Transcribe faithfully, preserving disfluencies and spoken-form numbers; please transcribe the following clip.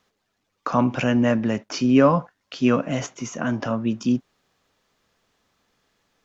Kompreneble tio, kio estis antaŭvidita,